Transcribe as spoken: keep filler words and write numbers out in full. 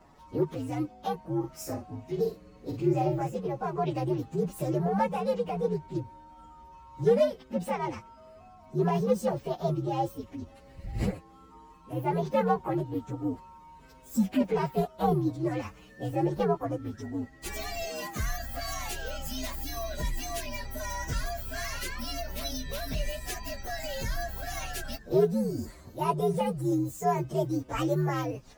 Eu prison é court sans couplet. Et puis vous allez voir, c'est qu'il n'a pas encore regardé le clip, c'est le moment d'aller regarder le clip. Je vais clip ça là là. Imaginez si on fait un vidéo avec ces clips. Les Américains vont connaître le Togo. Si le clip là fait un million là, les Américains vont connaître le Togo. Et dit, il y a des gens qui sont en train de parler mal